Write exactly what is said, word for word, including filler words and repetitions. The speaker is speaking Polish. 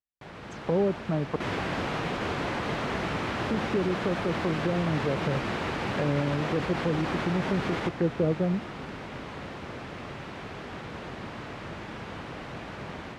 społecznej. Wszystkie wysoce odpowiedzialne za te, za te polityki muszą się skupiać razem